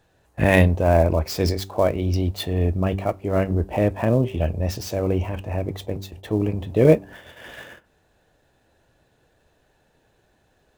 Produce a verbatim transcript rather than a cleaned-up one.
And uh, like I says, it's quite easy to make up your own repair panels. You don't necessarily have to have expensive tooling to do it.